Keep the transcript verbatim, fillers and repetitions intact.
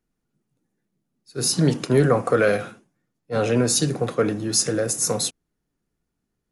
Ceci mit Knull en colère, et un génocide contre les dieux célestes s'ensuit.